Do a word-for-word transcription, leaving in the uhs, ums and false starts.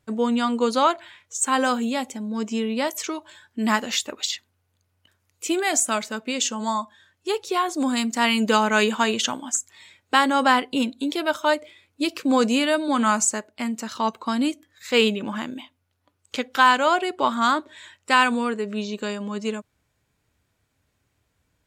بنیانگذار صلاحیت مدیریت رو نداشته باشه. تیم استارتاپی شما یکی از مهمترین دارایی‌های شماست. بنابراین اینکه بخواید یک مدیر مناسب انتخاب کنید خیلی مهمه که قراره با هم در مورد ویژگی‌های مدیر